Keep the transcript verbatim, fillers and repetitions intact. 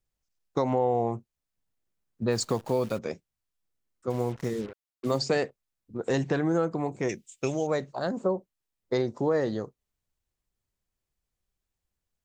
como descocótate, como que, no sé, el término es como que tú mueves tanto el cuello